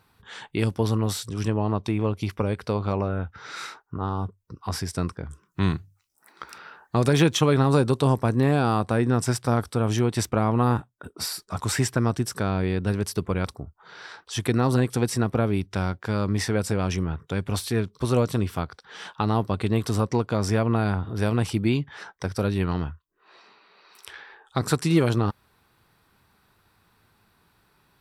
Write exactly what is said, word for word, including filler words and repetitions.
jeho pozornosť už nebola na tých veľkých projektoch, ale na asistentke. Hmm. No takže človek naozaj do toho padne a tá jediná cesta, ktorá v živote správna, ako systematická, je dať veci do poriadku. Takže keď naozaj niekto veci napraví, tak my si viacej vážime. To je proste pozorovateľný fakt. A naopak, keď niekto zatlká zjavné, zjavné chyby, tak to radi nemáme. Ak sa ty dívaš na